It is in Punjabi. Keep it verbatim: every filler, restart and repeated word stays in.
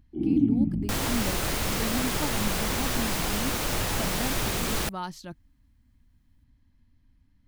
ਕਿ ਲੋਕ ਦੇਖਣ ਲਈ ਜਨਮ ਧਰਮ ਬਹੁਤ ਮਜ਼ਬੂਤ ਪੱਧਰ ਤੇ ਵਿਸ਼ਵਾਸ ਰੱਖ